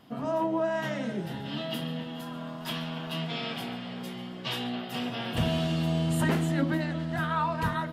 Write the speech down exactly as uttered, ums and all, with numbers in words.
away. Since you've been